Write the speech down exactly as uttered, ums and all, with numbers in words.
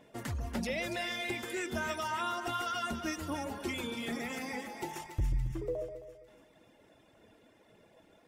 जे मैं एक दवा बात तू की है